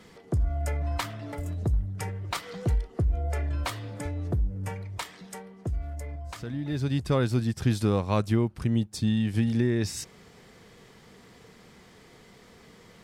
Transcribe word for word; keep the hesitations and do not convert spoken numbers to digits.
Salut les auditeurs, les auditrices de Radio Primitive. Il est